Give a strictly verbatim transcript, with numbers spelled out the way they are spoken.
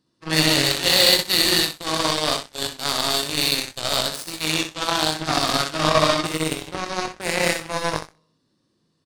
मेरे दिल को अपना ही दासी बना लो, दिलों पे वो